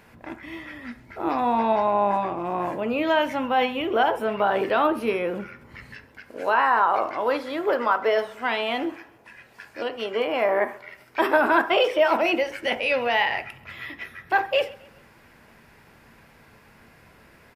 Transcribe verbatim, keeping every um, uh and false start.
Oh, when you love somebody, you love somebody, don't you? Wow, I wish you was my best friend. Looky there. He's telling me to stay back.